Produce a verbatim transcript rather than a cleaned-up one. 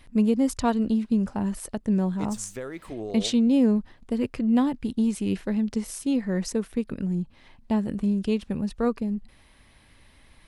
McGinnis taught an evening class at the mill house. It's very cool. And she knew that it could not be easy for him to see her so frequently now that the engagement was broken.